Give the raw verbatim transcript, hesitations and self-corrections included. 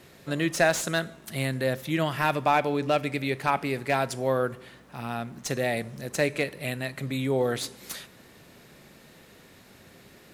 The New Testament, and if you don't have a Bible, we'd love to give you a copy of God's Word um, today. Take it, and it can be yours.